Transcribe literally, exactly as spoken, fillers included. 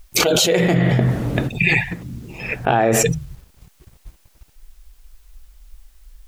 Ok. Ah, c'est